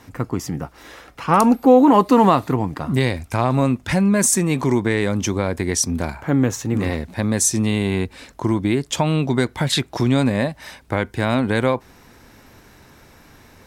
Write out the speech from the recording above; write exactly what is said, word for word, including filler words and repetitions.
갖고 있습니다. 다음 곡은 어떤 음악 들어봅니까? 네, 다음은 팬 메스니 그룹의 연주가 되겠습니다. 팬 메스니 그룹. 네, 팬 메스니 그룹이 천구백팔십구 년에 발표한 레러